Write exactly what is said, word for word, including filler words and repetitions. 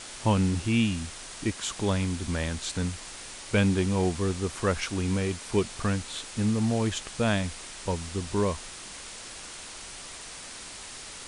"Hun-He!" exclaimed Manstin, bending over the freshly made footprints in the moist bank of the brook.